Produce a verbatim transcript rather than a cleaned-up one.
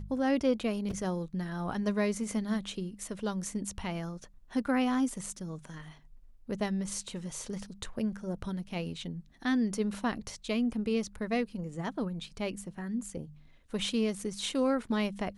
Although dear Jane is old now, and the roses in her cheeks have long since paled, her grey eyes are still there, with their mischievous little twinkle upon occasion, and, in fact, Jane can be as provoking as ever when she takes a fancy, for she is as sure of my affection